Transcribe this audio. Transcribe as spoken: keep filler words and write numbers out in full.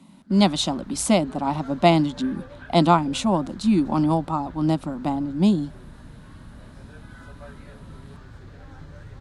Never shall it be said that I have abandoned you, and I am sure that you, on your part, will never abandon me.